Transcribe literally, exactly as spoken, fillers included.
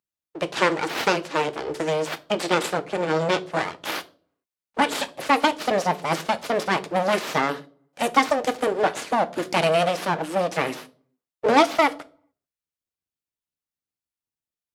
become a safe haven for these international criminal networks. Which, for victims of this, victims like Melissa, it doesn't give them much hope of getting any sort of redress. Melissa